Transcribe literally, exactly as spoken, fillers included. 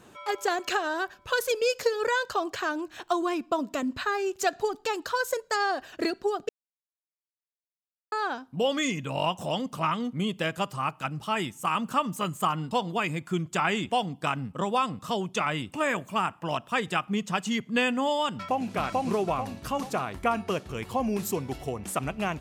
อาจารย์คะพอซิมี่คือร่างของขังเอาไว้ป้องกันภัยจากพวกแก๊งคอลเซ็นเตอร์หรือพวกบ่มีดอกของขลังมีแต่คาถากันภัยสามคำสั้นๆท่องไว้ให้ขึ้นใจป้องกันระวังเข้าใจแคล้วคลาดปลอดภัยจากมิจฉาชีพแน่นอนป้องกันต้องระวังเข้าใจการเปิดเผยข้อมูลส่วนบุคคลสำนักงาน